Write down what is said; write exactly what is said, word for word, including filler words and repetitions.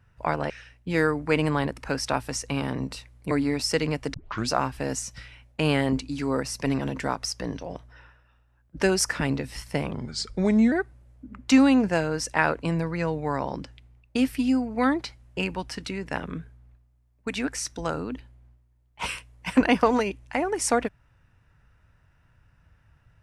are like you're waiting in line at the post office and or you're sitting at the doctor's office and you're spinning on a drop spindle. Those kind of things. When you're doing those out in the real world, if you weren't able to do them, would you explode? And I only I only sort of